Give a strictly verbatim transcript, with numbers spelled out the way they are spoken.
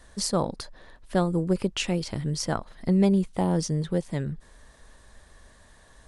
assault fell the wicked traitor himself, and many thousands with him.